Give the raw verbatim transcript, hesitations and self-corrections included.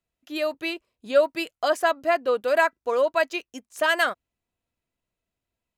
येवपी येवपी असभ्य दोतोराक पळोवपाची इत्सा ना.